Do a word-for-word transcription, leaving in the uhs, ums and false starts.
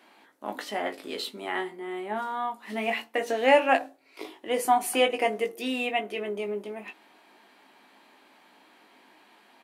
دونك شعلت ليا شميعه هنايا. هنايا حطيت غير ليسونسيال اللي كندير ديما ديما ديما ديما